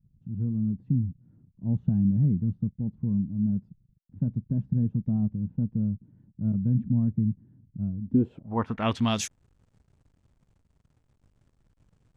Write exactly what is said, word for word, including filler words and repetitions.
Ze zullen het zien als zijnde, hé, hey, dat is dat platform met vette testresultaten, vette uh, benchmarking. Uh, dus wordt het automatisch